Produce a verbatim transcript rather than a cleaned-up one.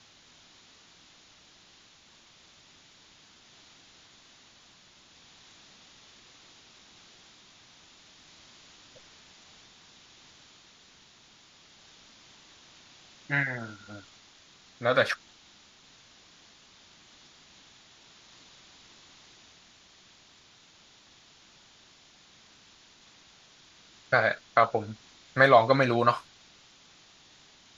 อืมอืมแล้วแต่ช่วงใช่ครับผมไม่ลองก็ไม่รู้เนาะ